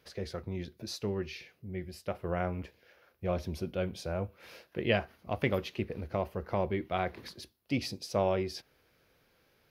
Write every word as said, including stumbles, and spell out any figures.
this case I can use it for storage, moving stuff around, the items that don't sell. But yeah, I think I'll just keep it in the car for a car boot bag. It's decent size.